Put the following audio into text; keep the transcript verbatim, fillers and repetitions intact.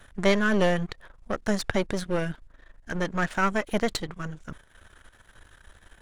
Then I learned what those papers were, and that my father edited one of them.